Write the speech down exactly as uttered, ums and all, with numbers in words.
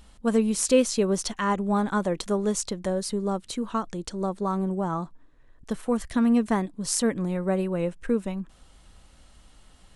whether Eustacia was to add one other to the list of those who loved too hotly to love long and well, the forthcoming event was certainly a ready way of proving.